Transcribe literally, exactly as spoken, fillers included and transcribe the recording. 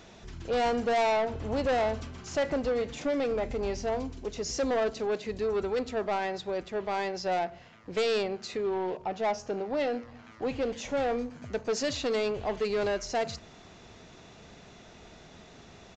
And uh, with a secondary trimming mechanism, which is similar to what you do with the wind turbines, where turbines are vane to adjust in the wind, we can trim the positioning of the unit such